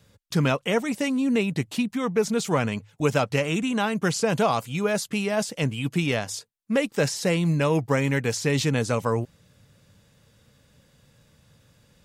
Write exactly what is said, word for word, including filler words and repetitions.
To mail everything you need to keep your business running with up to eighty-nine percent off U S P S and U P S. Make the same no-brainer decision as over